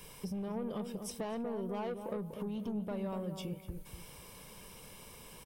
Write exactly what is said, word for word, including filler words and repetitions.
is known of its family life or breeding biology.